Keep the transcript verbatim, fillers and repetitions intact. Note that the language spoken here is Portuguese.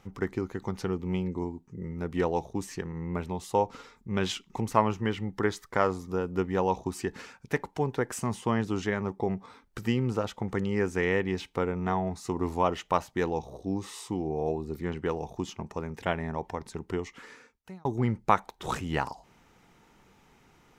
por aquilo que aconteceu no domingo na Bielorrússia, mas não só, mas começávamos mesmo por este caso da, da Bielorrússia. Até que ponto é que sanções do género como pedimos às companhias aéreas para não sobrevoar o espaço bielorrusso ou os aviões bielorrussos não podem entrar em aeroportos europeus, tem algum impacto real?